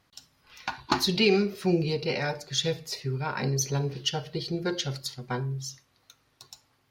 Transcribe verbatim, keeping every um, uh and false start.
Zudem fungierte er als Geschäftsführer eines landwirtschaftlichen Wirtschaftsverbandes.